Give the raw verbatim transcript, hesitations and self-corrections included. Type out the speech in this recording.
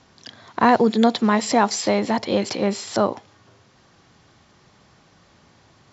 I would not myself say that it is so.